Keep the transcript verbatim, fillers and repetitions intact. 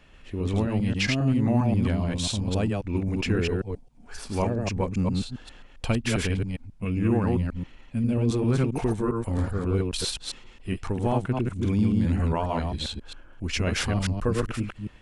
She was wearing a charming morning gown of some light blue material with large buttons, tight-fitting, alluring, and there was a little quiver on her lips, a provocative gleam in her eyes, which I found perfectly